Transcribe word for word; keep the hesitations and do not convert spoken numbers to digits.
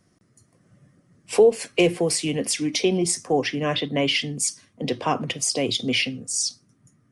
Fourth Air Force units routinely support United Nations and Department of State missions.